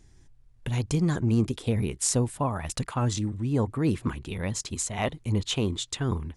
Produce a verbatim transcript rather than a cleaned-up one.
"But I did not mean to carry it so far as to cause you real grief, my dearest," he said in a changed tone.